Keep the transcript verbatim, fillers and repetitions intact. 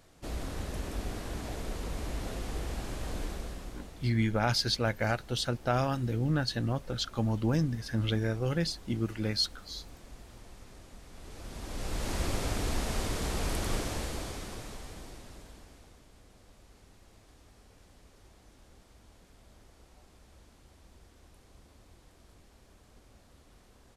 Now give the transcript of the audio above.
y vivaces lagartos saltaban de unas en otras como duendes enredadores y burlescos.